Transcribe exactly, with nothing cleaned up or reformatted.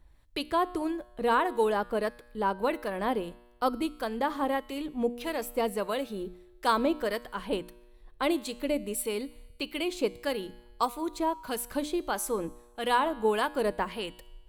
पिकातून राळ गोळा करत लागवड करणारे अगदी कंदाहारातील मुख्य रस्त्याजवळही कामे करत आहेत आणि जिकडे दिसेल तिकडे शेतकरी अफूच्या खसखशीपासून राळ गोळा करत आहेत.